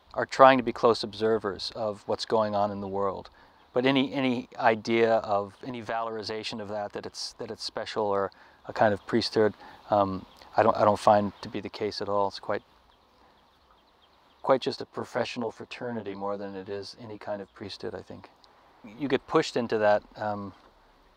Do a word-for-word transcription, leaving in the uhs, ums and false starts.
are trying to be close observers of what's going on in the world. But any any idea of any valorization of that, that it's that it's special or a kind of priesthood, um, I don't I don't find to be the case at all. It's quite quite just a professional fraternity more than it is any kind of priesthood, I think. You get pushed into that um,